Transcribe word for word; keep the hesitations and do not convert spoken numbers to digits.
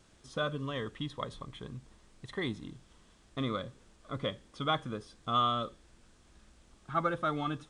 seven layer piecewise function. It's crazy. Anyway, okay, so back to this. Uh, how about if I wanted to